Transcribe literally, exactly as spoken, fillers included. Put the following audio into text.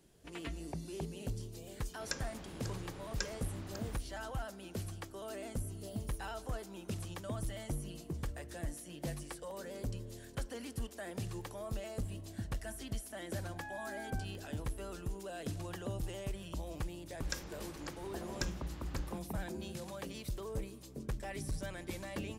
Me, me, me, me, outstanding for me, more blessing. Shower me with the currency. Avoid me with the nonsense. I can see that it's already. Just a little time, it go come heavy. I can see the signs and I'm born ready. I don't feel Lua, you will love very. Homie, that is the old boy. Confirm me on my life story. Carry Susan and then I link.